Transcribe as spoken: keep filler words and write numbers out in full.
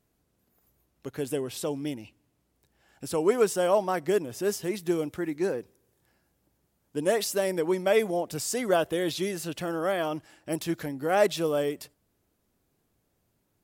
because there were so many. And so we would say, oh my goodness, this, he's doing pretty good. The next thing that we may want to see right there is Jesus to turn around and to congratulate